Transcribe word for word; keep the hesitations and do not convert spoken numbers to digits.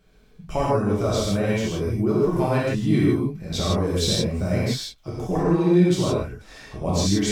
Partner with us financially. We'll provide to you, as our way of saying thanks, a quarterly newsletter. Once a year